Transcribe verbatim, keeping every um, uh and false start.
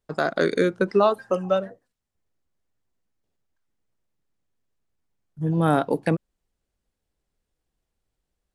هت- تطلعوا تصدروا. هما وكمان